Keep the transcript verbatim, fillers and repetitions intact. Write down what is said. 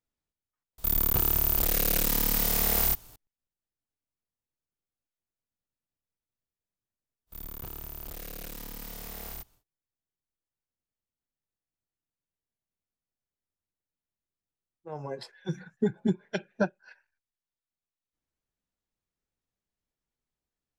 No manches.